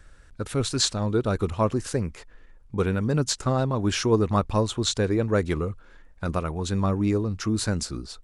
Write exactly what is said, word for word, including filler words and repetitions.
At first astounded, I could hardly think, but in a minute's time I was sure that my pulse was steady and regular, and that I was in my real and true senses.